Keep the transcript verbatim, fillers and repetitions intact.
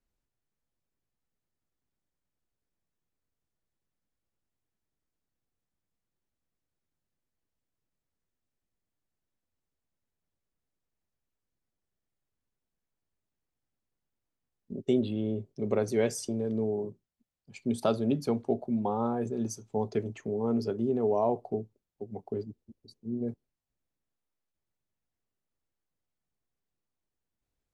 Entendi. No Brasil é assim, né? No, acho que nos Estados Unidos é um pouco mais, né? Eles vão ter vinte e um anos ali, né? O álcool, alguma coisa do tipo assim, né?